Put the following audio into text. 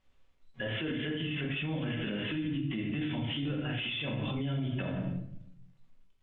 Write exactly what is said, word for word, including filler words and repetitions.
La seule satisfaction reste la solidité défensive affichée en première mi-temps.